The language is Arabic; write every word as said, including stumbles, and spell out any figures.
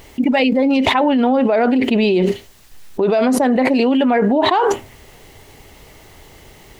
يجي بقى تاني يتحول ان هو يبقى راجل كبير، ويبقى مثلا داخل يقول لمربوحه